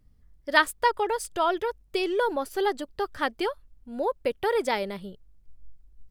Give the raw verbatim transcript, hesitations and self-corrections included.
ରାସ୍ତାକଡ଼ ଷ୍ଟଲ୍‌ର ତେଲ ମସଲାଯୁକ୍ତ ଖାଦ୍ୟ ମୋ ପେଟରେ ଯାଏନାହିଁ।